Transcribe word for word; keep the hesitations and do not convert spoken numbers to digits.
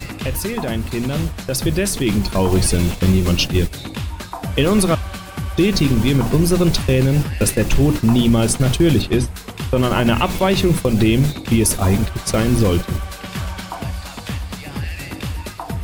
Erzähl deinen Kindern, dass wir deswegen traurig sind, wenn jemand stirbt. In unserer bestätigen wir mit unseren Tränen, dass der Tod niemals natürlich ist, sondern eine Abweichung von dem, wie es eigentlich sein sollte.